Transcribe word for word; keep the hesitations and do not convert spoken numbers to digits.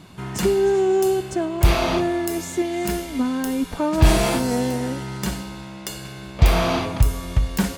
Two dollars in my pocket.